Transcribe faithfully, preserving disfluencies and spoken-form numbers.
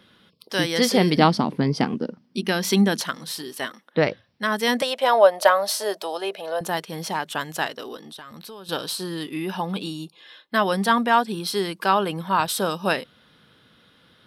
对，也是之前比较少分享的一个新的尝试这样。对，那今天第一篇文章是独立评论在天下转载的文章，作者是于红怡，那文章标题是高龄化社会